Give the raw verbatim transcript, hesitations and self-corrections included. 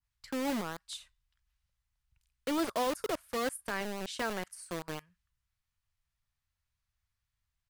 too much. It was also the first time Nisha met Sohan.